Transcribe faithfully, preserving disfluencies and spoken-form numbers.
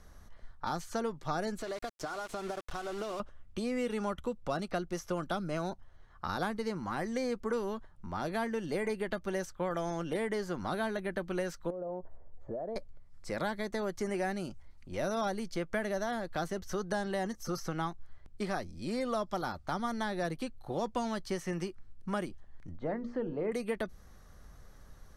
అస్సలు భరించలేక చాలా సందర్భాలలో టీవీ రిమోట్కు పని కల్పిస్తూ ఉంటాం మేము. అలాంటిది మళ్ళీ ఇప్పుడు మగాళ్ళు లేడీ గెటప్పులు వేసుకోవడం, లేడీస్ మగాళ్ళ గెటప్పులు వేసుకోవడం, సరే చిరాకైతే వచ్చింది. కానీ ఏదో అలీ చెప్పాడు కదా కాసేపు చూద్దాంలే అని చూస్తున్నాం. ఇక ఈ లోపల తమన్నా గారికి కోపం వచ్చేసింది. మరి జెంట్స్ లేడీ గెటప్